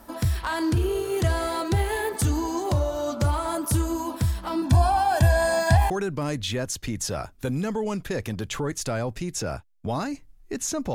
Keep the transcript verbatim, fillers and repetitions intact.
I need a man to hold on to. I'm bored. Supported by Jets Pizza, the number one pick in Detroit-style pizza. Why? It's simple.